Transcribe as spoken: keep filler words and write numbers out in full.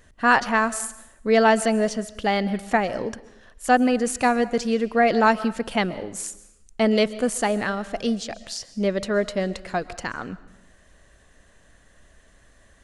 Harthouse, realising that his plan had failed, suddenly discovered that he had a great liking for camels, and left the same hour for Egypt, never to return to Coketown.